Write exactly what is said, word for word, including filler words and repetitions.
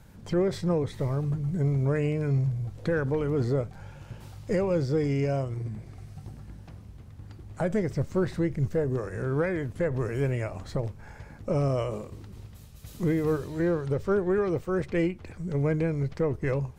Through a snowstorm and rain and terrible, it was a, it was the, um, I think it's the first week in February, or right in February anyhow. So uh, we were we were the first we were the first eight that went into Tokyo,